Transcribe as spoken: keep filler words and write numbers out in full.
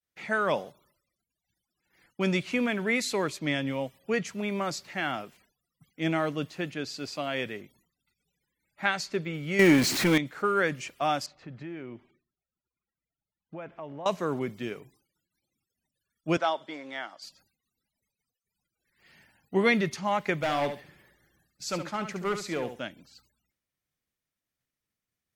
peril when the human resource manual, which we must have in our litigious society, has to be used to encourage us to do what a lover would do without being asked. We're going to talk about some controversial things.